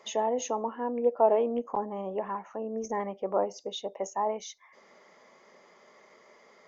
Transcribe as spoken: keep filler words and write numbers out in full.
شوهر شما هم یه کارایی میکنه یا حرفایی میزنه که باعث بشه پسرش